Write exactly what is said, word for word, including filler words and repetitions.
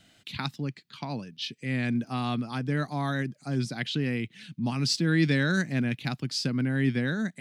Catholic college, and um, uh, there are is actually a monastery there and a Catholic seminary there,